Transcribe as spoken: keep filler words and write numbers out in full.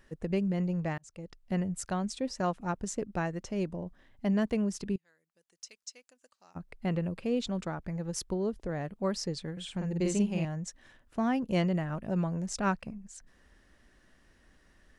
with the big mending basket and ensconced herself opposite by the table, and nothing was to be heard but the tick-tick of the clock and an occasional dropping of a spool of thread or scissors from the busy hands flying in and out among the stockings.